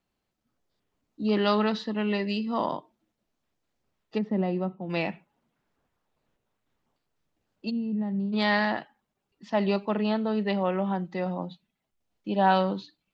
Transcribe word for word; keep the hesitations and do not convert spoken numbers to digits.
Y el ogro solo le dijo que se la iba a comer. Y la niña salió corriendo y dejó los anteojos tirados.